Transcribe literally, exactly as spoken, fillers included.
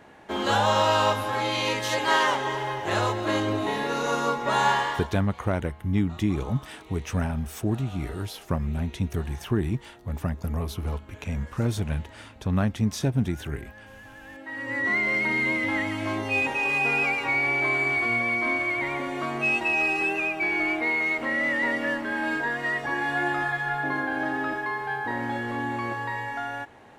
The Democratic New Deal, which ran forty years from nineteen thirty-three, when Franklin Roosevelt became president, till nineteen seventy-three.